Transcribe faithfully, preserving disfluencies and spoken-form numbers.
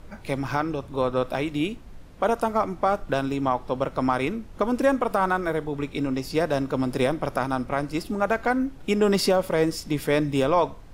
kemhan titik go titik i d, pada tanggal empat dan lima Oktober kemarin, Kementerian Pertahanan Republik Indonesia dan Kementerian Pertahanan Prancis mengadakan Indonesia-France Defense Dialogue